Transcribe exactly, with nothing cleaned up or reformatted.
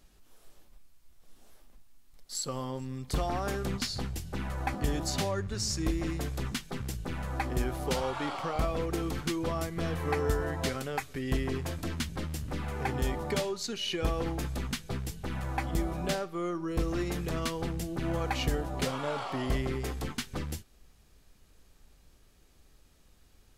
Sometimes it's hard to see if I'll be proud of who I'm ever gonna be. And it goes to show you never really know what you're gonna be.